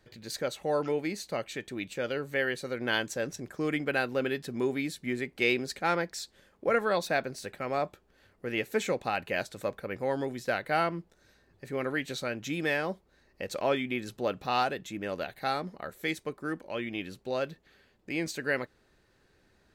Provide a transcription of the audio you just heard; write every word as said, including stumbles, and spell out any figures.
To discuss horror movies, talk shit to each other, various other nonsense, including but not limited to movies, music, games, comics, whatever else happens to come up. We're the official podcast of upcoming horror movies dot com. If you want to reach us on Gmail, it's all you need is blood pod at gmail dot com. Our Facebook group, All You Need Is Blood. The Instagram